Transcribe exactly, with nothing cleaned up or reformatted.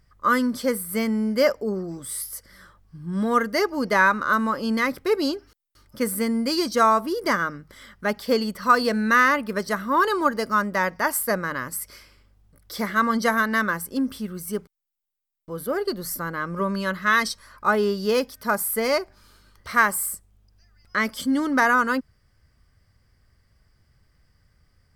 آنکه زنده اوست. مرده بودم اما اینک ببین که زنده جاویدم و کلیدهای مرگ و جهان مردگان در دست من است که همان جهنم است. این پیروزی بزرگ دوستانم. رومیان هشت آیه یک تا سه. پس اکنون برای آنان